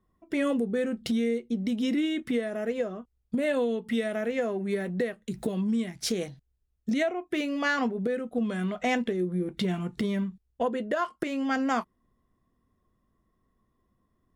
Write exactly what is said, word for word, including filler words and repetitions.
Pimo mubedo tye i digiri pyeraryo me o pyeraryo wiye adek i kom mia acel. Lyeto piny man obedo kumeno ento i wi otyeno tin. Obidok piny manok.